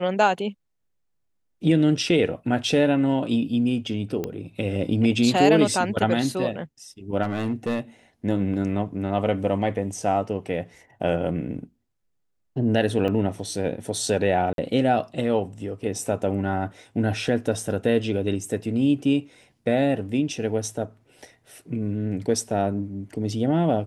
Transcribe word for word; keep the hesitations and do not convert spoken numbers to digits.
Sono andati? Io non c'ero, ma c'erano i, i miei genitori. E i miei genitori C'erano tante sicuramente, persone. sicuramente non, non- non avrebbero mai pensato che ehm, andare sulla Luna fosse, fosse reale. Era, è ovvio che è stata una, una scelta strategica degli Stati Uniti per vincere questa, f- mh, questa, come si chiamava?